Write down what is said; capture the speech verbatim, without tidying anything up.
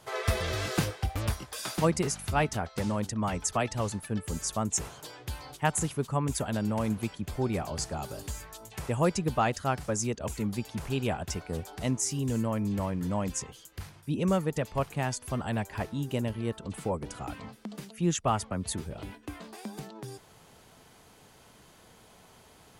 Heute ist Freitag, der neunte Mai zweitausendfünfundzwanzig. Herzlich willkommen zu einer neuen Wikipedia-Ausgabe. Der heutige Beitrag basiert auf dem Wikipedia-Artikel N C null neun neun neun. Wie immer wird der Podcast von einer K I generiert und vorgetragen. Viel Spaß beim Zuhören.